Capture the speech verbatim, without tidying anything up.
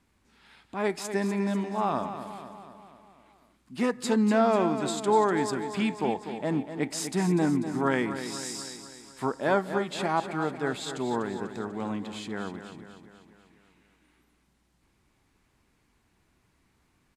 by extending them love. Get to know the stories of people and extend them grace for every chapter of their story that they're willing to share with you.